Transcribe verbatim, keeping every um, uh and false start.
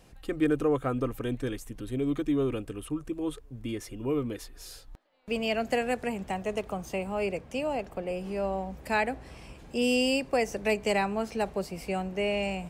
quien viene trabajando al frente de la institución educativa durante los últimos diecinueve meses. Vinieron tres representantes del Consejo Directivo del Colegio Caro y pues reiteramos la posición de,